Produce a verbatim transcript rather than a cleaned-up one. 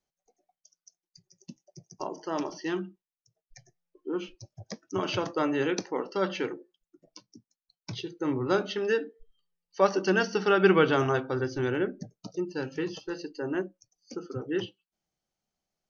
Alt'a basayım. Dur. No shutdown diyerek portu açıyorum. Çıktım buradan. Şimdi fast ethernet sıfıra bir bacağının I P adresini verelim. Interface flash ethernet sıfıra bir.